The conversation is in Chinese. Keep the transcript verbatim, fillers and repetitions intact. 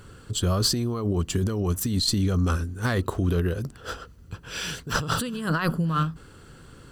主要是因为我觉得我自己是一个蛮爱哭的人。所以你很爱哭吗？